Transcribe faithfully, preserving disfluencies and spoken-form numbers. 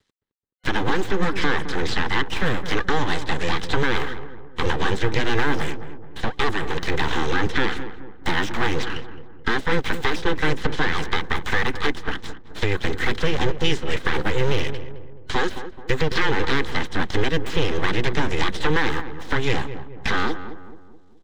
For the ones who work hard to ensure that crew can always go the extra mile, and the ones who get in early, so everyone can go home on time, there's Grainger, offering professional-grade supplies backed by product experts, so you can quickly and easily find what you need. Plus, you can count on access to a committed team ready to go the extra mile for you. Call